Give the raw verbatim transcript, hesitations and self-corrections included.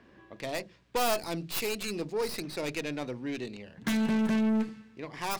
Okay? But I'm changing the voicing so I get another root in here. You don't have